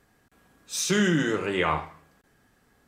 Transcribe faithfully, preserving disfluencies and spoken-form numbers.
Syyria.